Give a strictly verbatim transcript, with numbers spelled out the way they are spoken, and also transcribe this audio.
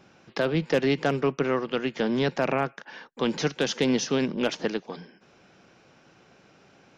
Eta bi eta erdietan Ruper Ordorika oñatarrak kontzertua eskaini zuen Gaztelekuan.